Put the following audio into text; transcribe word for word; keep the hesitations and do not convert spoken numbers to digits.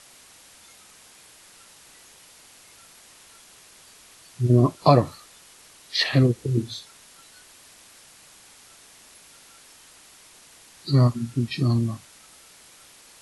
إنما قرف، مش حلو خالص. السلام عليكم إن شاء الله.